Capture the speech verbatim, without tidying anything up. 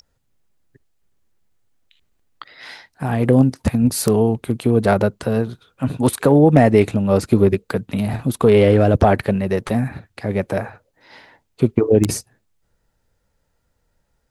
I don't think so, क्योंकि वो ज़्यादातर उसका वो मैं देख लूँगा, उसकी कोई दिक्कत नहीं है, उसको एआई वाला पार्ट करने देते हैं, क्या कहता है? क्योंकि वो रिस